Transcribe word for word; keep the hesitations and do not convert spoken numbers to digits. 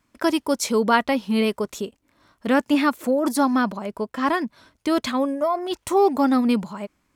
बेकरीको छेउबाट हिँडेको थिएँ र त्यहाँ फोहोर जम्मा भएको कारण त्यो ठाउँ नमिठो गनाउने भयो।